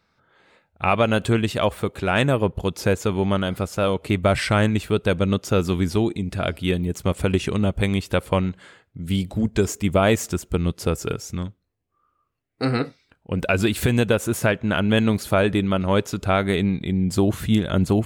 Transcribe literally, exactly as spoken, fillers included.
Aber natürlich auch für kleinere Prozesse, wo man einfach sagt, okay, wahrscheinlich wird der Benutzer sowieso interagieren, jetzt mal völlig unabhängig davon, wie gut das Device des Benutzers ist, ne? Mhm. Und also ich finde, das ist halt ein Anwendungsfall, den man heutzutage in, in so viel, an so